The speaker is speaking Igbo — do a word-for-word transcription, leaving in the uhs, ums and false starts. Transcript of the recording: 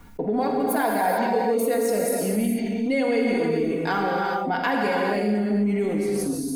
Okpomọkụ taa ga-adị ogo Celsius iri na-enweghị ohere anwụ, ma a ga-enwe nnukwu mmiri ozuzo.